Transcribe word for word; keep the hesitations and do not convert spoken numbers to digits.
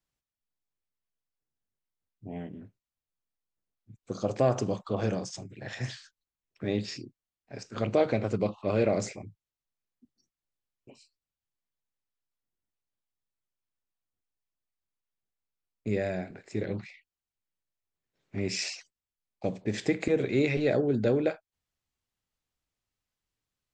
يعني افتكرتها هتبقى القاهرة أصلا في الآخر. ماشي. افتكرتها كانت هتبقى القاهرة أصلا. يا ده كتير قوي. ماشي. طب تفتكر إيه هي أول دولة